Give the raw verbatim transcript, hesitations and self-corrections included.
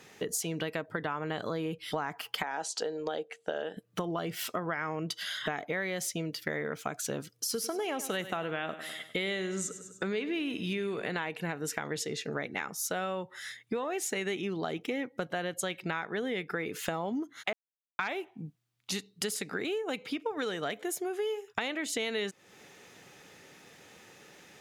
It seemed like a predominantly Black cast, and like the the life around that area seemed very reflexive. So something else that I thought about is maybe you and I can have this conversation right now. So you always say that you like it, but that it's like not really a great film. And I d- disagree. Like, people really like this movie. I understand it is